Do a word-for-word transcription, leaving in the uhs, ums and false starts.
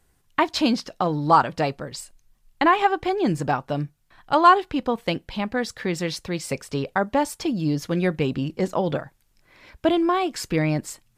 I've changed a lot of diapers, and I have opinions about them. A lot of people think Pampers Cruisers three sixty are best to use when your baby is older. But in my experience,